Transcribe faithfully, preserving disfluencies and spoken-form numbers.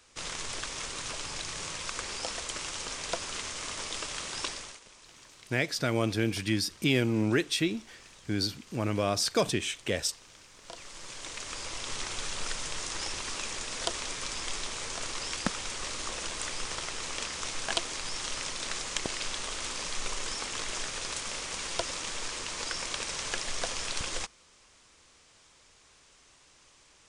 Next, I want to introduce Ian Ritchie, who's one of our Scottish guests.